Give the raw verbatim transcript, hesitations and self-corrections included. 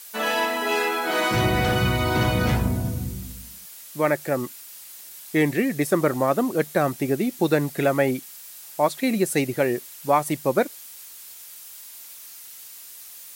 வணக்கம். இன்று டிசம்பர் மாதம் எட்டாம் திகதி புதன்கிழமை. ஆஸ்திரேலிய செய்திகள் வாசிப்பவர்